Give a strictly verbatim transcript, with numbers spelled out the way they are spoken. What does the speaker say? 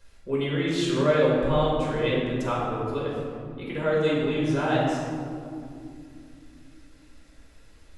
When he reached a royal palm tree at the top of the cliff, he could hardly believe his eyes.